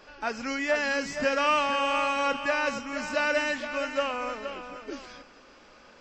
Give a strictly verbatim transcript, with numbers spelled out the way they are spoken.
از روی استرار دست رو سرش گذاشت.